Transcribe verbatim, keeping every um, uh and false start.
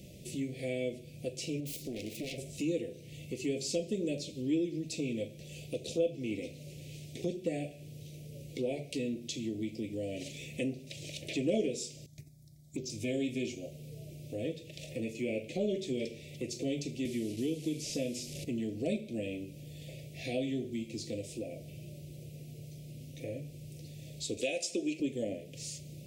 if you have a team sport, if you have theater, if you have something that's really routine, a, a club meeting, put that blocked into your weekly grind. And you notice it's very visual, right? And if you add color to it, it's going to give you a real good sense in your right brain how your week is going to flow. Okay? So that's the weekly grind.